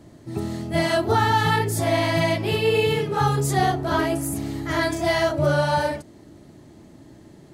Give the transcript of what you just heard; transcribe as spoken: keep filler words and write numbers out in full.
There weren't any motorbikes, and there were